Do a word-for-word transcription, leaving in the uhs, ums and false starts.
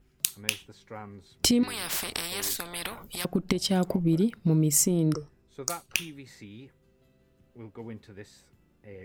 Ttiimu yaffe ey'essomero yakutte kyakubiri mu misinde.